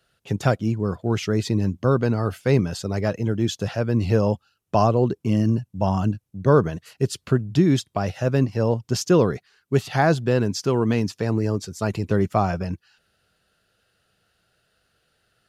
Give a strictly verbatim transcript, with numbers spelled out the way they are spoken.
Kentucky, where horse racing and bourbon are famous. And I got introduced to Heaven Hill bottled in bond bourbon. It's produced by Heaven Hill Distillery, which has been and still remains family owned since nineteen thirty-five. And